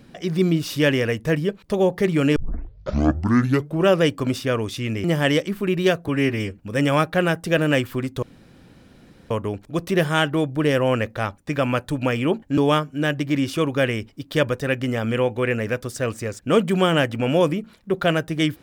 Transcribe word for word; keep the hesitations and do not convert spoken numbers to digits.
ithimi cia rĩera itariĩ tũgokerio nĩ kwambĩrĩria kura thaa ikũmi cia rũcinĩ harĩa iburi rĩaku rĩrĩ mũthenya wa kana tigana na iburi tondũ gũtirĩ handũ mbura ĩroneka tiga matu mairũ nũa na digiri cia ũrugarĩ ikiambatĩra nginya mĩrongo ĩrĩ na ithatũ Celsius no Jumaa na Jumamothi ndũkanatige